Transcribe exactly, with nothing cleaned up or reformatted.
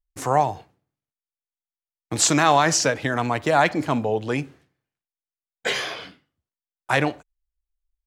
for all. And so now I sit here and I'm like, yeah, I can come boldly. I don't